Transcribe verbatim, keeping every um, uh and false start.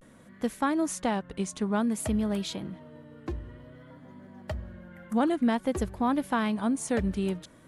The final step is to run the simulation. One of methods of quantifying uncertainty of